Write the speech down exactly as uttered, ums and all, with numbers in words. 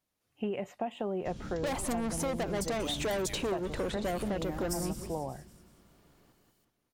He especially approved yes, and we'll see that they don't stray too towards Adele Frederick Grimley.